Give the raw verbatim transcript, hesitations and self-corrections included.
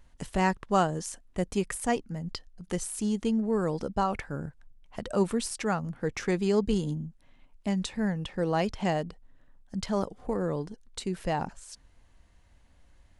The fact was that the excitement of the seething world about her had overstrung her trivial being and turned her light head until it whirled too fast.